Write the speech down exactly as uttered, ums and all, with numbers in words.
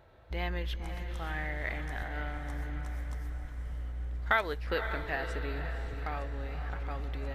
damage multiplier, and um, probably clip capacity. Probably, I'll probably do that.